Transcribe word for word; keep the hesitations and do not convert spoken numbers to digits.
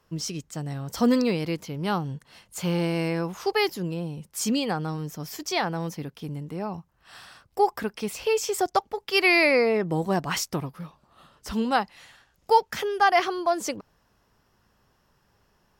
음식 있잖아요. 저는요, 예를 들면 제 후배 중에 지민 아나운서, 수지 아나운서 이렇게 있는데요. 꼭 그렇게 셋이서 떡볶이를 먹어야 맛있더라고요. 정말 꼭 한 달에 한 번씩